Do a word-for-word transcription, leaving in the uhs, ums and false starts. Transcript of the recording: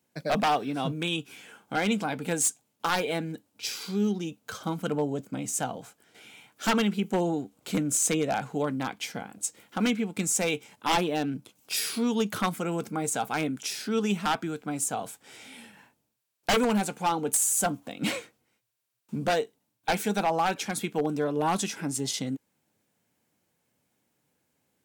about, you know, me or anything like that, because I am truly comfortable with myself. How many people can say that who are not trans? How many people can say, I am truly comfortable with myself. I am truly happy with myself. Everyone has a problem with something. But I feel that a lot of trans people, when they're allowed to transition,